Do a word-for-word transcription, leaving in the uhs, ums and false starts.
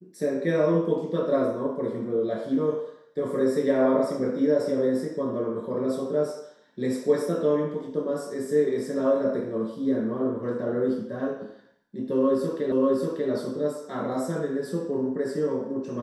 se han quedado un poquito atrás, ¿no? Por ejemplo, la Giro te ofrece ya barras invertidas y A B S cuando a lo mejor las otras les cuesta todavía un poquito más ese, ese lado de la tecnología, ¿no? A lo mejor el tablero digital y todo eso que, todo eso que las otras arrasan en eso por un precio mucho más